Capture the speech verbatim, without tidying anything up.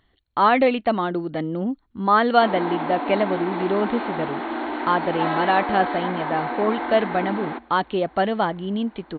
ಆಡಳಿತ ಮಾಡುವುದನ್ನು ಮಾಲ್ವಾದಲ್ಲಿದ್ದ ಕೆಲವರು ವಿರೋಧಿಸಿದರು, ಆದರೆ ಮರಾಠಾ ಸೈನ್ಯದ ಹೋಳ್ಕರ್ ಬಣವು ಆಕೆಯ ಪರವಾಗಿ ನಿಂತಿತು.